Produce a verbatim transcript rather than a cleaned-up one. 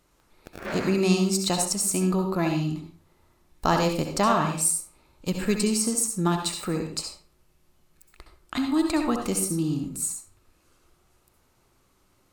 It remains just a single grain, but if it dies, it produces much fruit. I wonder what this means.